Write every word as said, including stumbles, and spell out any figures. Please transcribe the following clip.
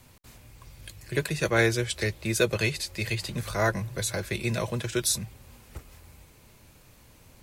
Glücklicherweise stellt dieser Bericht die richtigen Fragen, weshalb wir ihn auch unterstützen.